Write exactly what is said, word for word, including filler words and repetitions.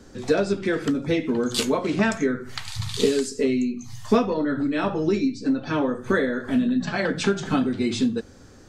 It does appear from the paperwork that what we have here is a club owner who now believes in the power of prayer and an entire church congregation that